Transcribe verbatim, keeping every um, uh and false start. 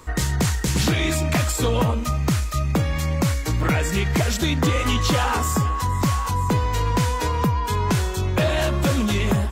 Жизнь как сон, праздник каждый день и час.